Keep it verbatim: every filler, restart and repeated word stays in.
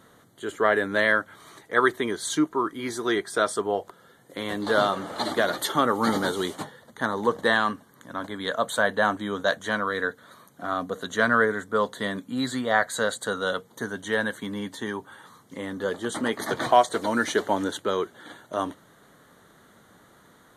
just right in there. Everything is super easily accessible, and um, you've got a ton of room as we kind of look down, and I'll give you an upside down view of that generator. Uh, but the generator's built in, easy access to the to the gen if you need to, and uh, just makes the cost of ownership on this boat um,